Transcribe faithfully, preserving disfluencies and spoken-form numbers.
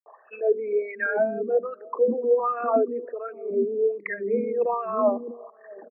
الذين آمنوا اذكروا الله ذكرا كثيرا